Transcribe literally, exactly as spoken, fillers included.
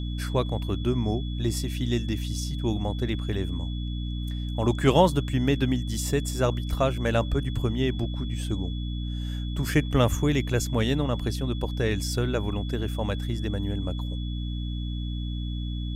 choix qu'entre deux mots, laisser filer le déficit ou augmenter les prélèvements. En l'occurrence, depuis mai deux mille dix-sept, ces arbitrages mêlent un peu du premier et beaucoup du second. Touchées de plein fouet, les classes moyennes ont l'impression de porter à elles seules la volonté réformatrice d'Emmanuel Macron.